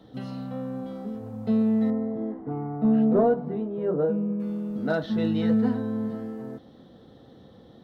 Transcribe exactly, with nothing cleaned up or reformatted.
Что звенело наше лето,